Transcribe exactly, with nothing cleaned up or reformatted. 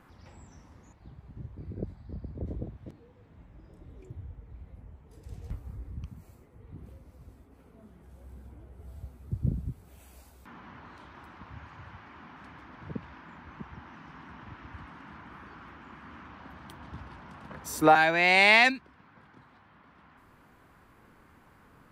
Slow in.